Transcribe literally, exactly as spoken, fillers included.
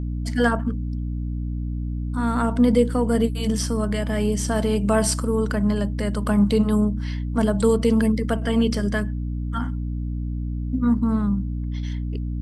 आजकल आप, हाँ आपने देखा होगा रील्स वगैरह ये सारे एक बार स्क्रॉल करने लगते हैं तो कंटिन्यू, मतलब दो तीन घंटे पता ही नहीं चलता। हाँ। हम्म हम्म।